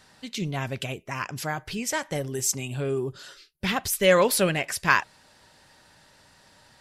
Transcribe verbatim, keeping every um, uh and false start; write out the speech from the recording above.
How did you navigate that? And for our peers out there listening who perhaps they're also an expat.